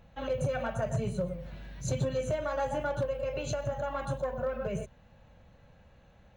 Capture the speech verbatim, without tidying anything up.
letea matatizo. Si tulisema lazima turekebisha hata kama tuko broad base.